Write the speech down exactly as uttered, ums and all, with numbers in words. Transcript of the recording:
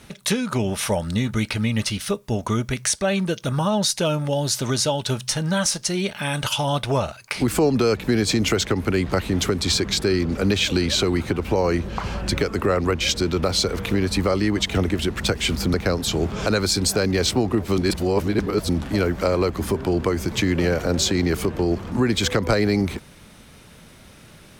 Dougal from Newbury Community Football Group explained that the milestone was the result of tenacity and hard work. We formed a community interest company back in twenty sixteen, initially so we could apply to get the ground registered an asset of community value, which kind of gives it protection from the council. And ever since then, yeah, small group of and you know uh, local football, both at junior and senior football, really just campaigning.